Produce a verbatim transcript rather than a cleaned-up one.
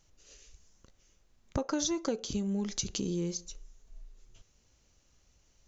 покажи какие мультики есть